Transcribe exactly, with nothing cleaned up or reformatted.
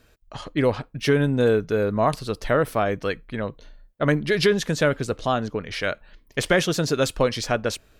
you know, June and the, the Marthas are terrified. Like, you know, I mean, June's concerned because the plan is going to shit. Especially since at this point she's had this